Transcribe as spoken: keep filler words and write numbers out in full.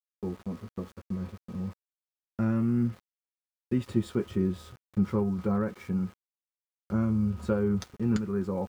or Counter-Strike Second Mate, I think. Um, these two switches control the direction. Um, so in the middle is off,